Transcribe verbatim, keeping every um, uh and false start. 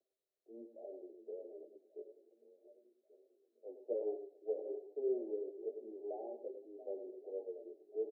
These understandings exist. And so what we're seeing is if you lack a deep understanding of this